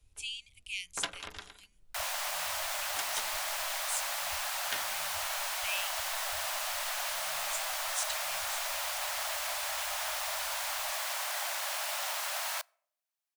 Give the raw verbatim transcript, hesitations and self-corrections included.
against the glowing